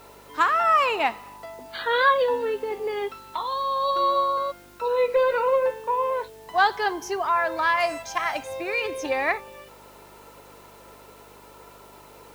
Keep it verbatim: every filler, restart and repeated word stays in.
Hi! Hi, oh my goodness. Oh, oh my god, oh my gosh. Welcome to our live chat experience here.